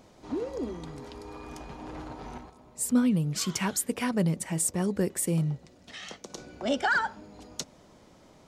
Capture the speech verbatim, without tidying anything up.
Mm. Smiling, she taps the cabinet her spell books in. Wake up!